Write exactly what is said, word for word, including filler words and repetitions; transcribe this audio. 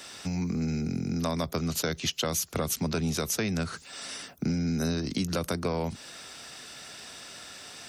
no, na pewno co jakiś czas prac modernizacyjnych i dlatego